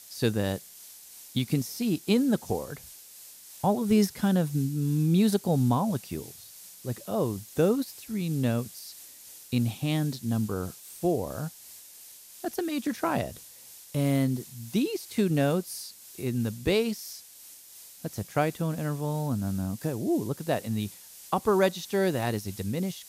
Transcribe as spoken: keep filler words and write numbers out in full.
so that you can see in the chord all of these kind of musical molecules. Like, oh, those three notes in hand number four, that's a major triad. And these two notes in the bass, that's a tritone interval. And then, okay, woo, look at that. In the upper register, that is a diminished